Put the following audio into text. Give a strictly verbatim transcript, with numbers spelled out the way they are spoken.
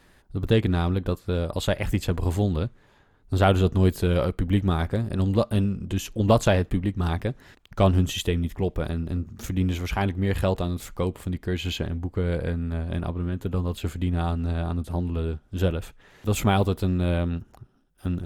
Dat betekent namelijk dat uh, als zij echt iets hebben gevonden, dan zouden ze dat nooit uh, publiek maken. En, omda- en dus omdat zij het publiek maken, kan hun systeem niet kloppen. En, en verdienen ze waarschijnlijk meer geld aan het verkopen van die cursussen en boeken en, uh, en abonnementen dan dat ze verdienen aan, uh, aan het handelen zelf. Dat is voor mij altijd een, um, een,